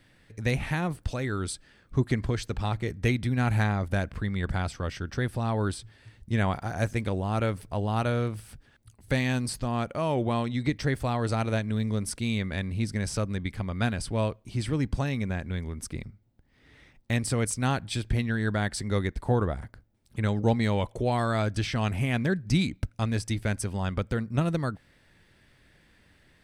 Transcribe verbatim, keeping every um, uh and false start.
They have players who can push the pocket. They do not have that premier pass rusher. Trey Flowers, you know, I, I think a lot of a lot of fans thought, oh, well, you get Trey Flowers out of that New England scheme and he's going to suddenly become a menace. Well, he's really playing in that New England scheme. And so it's not just pin your earbacks and go get the quarterback. You know, Romeo Okwara, Deshaun Hand, they're deep on this defensive line, but they're none of them are